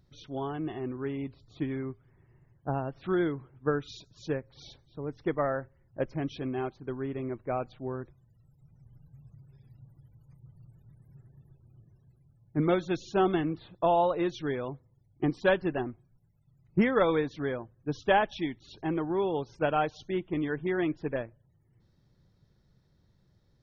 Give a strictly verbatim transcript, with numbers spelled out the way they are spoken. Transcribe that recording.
verse one and read to uh, through verse six. So let's give our attention now to the reading of God's Word. And Moses summoned all Israel and said to them, "Hear, O Israel, the statutes and the rules that I speak in your hearing today.